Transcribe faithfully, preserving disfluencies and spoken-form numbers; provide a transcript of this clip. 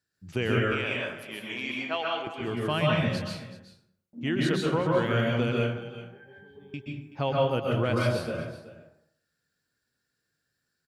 There again, if you need help with your finances, here's, here's a program that help address that.